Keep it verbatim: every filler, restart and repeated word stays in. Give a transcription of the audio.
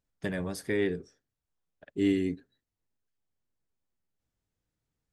Tenemos que ir. Y